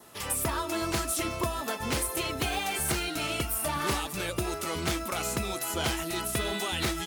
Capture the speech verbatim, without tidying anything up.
Самый лучший повод вместе веселиться. Главное утром не проснуться лицом в оливье.